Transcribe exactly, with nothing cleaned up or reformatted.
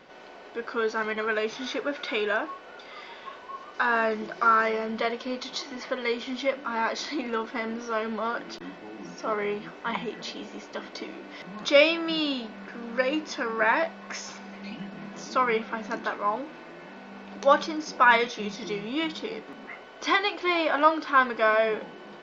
because I'm in a relationship with Taylor, and I am dedicated to this relationship. I actually love him so much. Sorry, I hate cheesy stuff too. Jamie Greatorex, sorry if I said that wrong. What inspired you to do YouTube? Technically, a long time ago,